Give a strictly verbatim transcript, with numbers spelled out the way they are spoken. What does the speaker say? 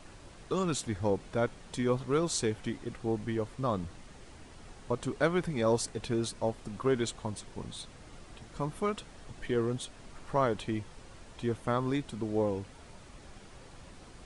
Earnestly hope that to your real safety it will be of none, but to everything else it is of the greatest consequence, to comfort, appearance, propriety, to your family, to the world.